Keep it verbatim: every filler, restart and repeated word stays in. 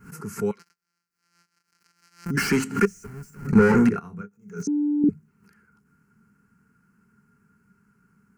gefordert. Frühschicht bis morgen die Arbeit niedersetzen.